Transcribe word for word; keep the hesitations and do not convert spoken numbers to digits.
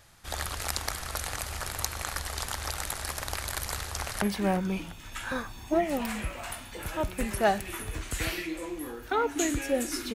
Arms around me. Wow. Oh, princess. Oh, princess.